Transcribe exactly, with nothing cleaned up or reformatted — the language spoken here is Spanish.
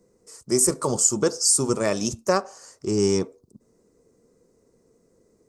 Debe ser como súper surrealista. eh,